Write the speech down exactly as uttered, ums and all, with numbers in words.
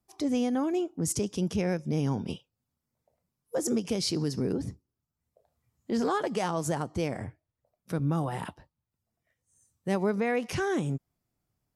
after the anointing was taking care of Naomi. It wasn't because she was Ruth. There's a lot of gals out there from Moab that were very kind.